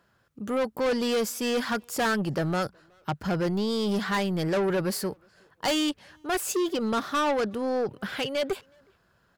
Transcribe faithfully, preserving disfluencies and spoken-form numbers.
Broccoli ꯑꯁꯤ ꯍꯛꯆꯥꯡꯒꯤꯗꯃꯛ ꯑꯐꯕꯅꯤ ꯍꯥꯏꯅ ꯂꯧꯔꯕꯁꯨ ꯑꯩ ꯃꯁꯤꯒꯤ ꯃꯍꯥꯎ ꯑꯗꯨ ꯍꯩꯅꯗꯦ꯫